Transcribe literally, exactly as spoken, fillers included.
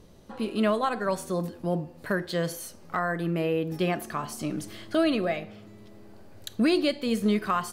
You know, a lot of girls still will purchase already made dance costumes. So anyway, we get these new costumes